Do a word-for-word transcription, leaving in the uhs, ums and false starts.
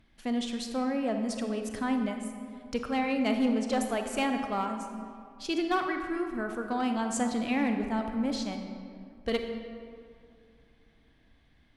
finished her story of Mister Waite's kindness, declaring that he was just like Santa Claus. She did not reprove her for going on such an errand without permission, but it